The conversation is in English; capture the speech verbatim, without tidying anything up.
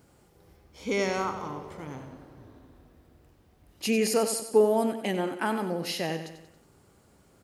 Hear our prayer. Jesus born in an animal shed,